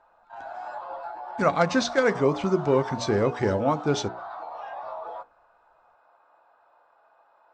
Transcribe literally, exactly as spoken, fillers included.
You know, I just got to go through the book and say, okay, I want this at